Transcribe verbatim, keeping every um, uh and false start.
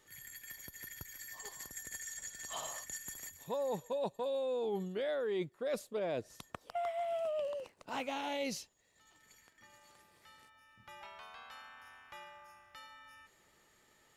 Ho, ho, ho! Merry Christmas! Yay! Hi, guys!